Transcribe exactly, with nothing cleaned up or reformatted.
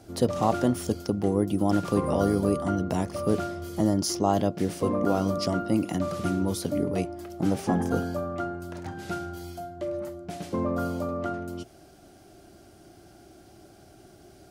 To pop and flick the board, you want to put all your weight on the back foot and then slide up your foot while jumping and putting most of your weight on the front foot.